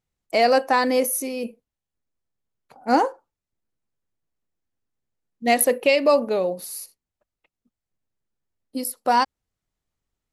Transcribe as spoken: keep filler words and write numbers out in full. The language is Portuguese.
Ela tá nesse. Hã? Nessa Cable Girls. Isso